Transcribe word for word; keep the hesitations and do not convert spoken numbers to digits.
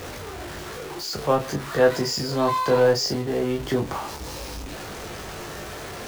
сваты пятый сезон вторая серия ютуб